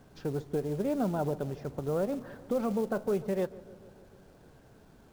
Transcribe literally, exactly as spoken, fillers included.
в истории время, мы об этом еще поговорим, тоже был такой интерес.